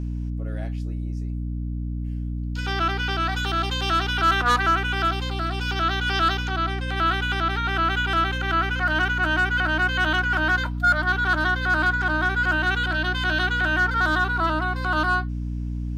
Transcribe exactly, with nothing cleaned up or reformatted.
but are actually easy.